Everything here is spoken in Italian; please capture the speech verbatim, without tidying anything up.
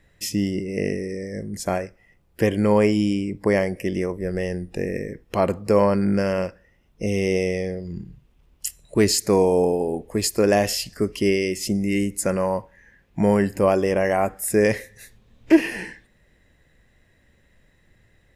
Sì, e, sai, per noi poi anche lì ovviamente pardon e questo, questo lessico che si indirizzano molto alle ragazze